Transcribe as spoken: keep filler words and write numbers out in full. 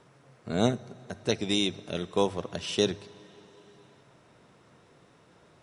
التكذيب، الكفر، الشرك.